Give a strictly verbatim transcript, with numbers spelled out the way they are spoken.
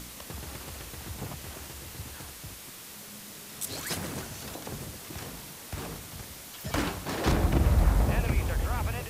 Enemies are dropping into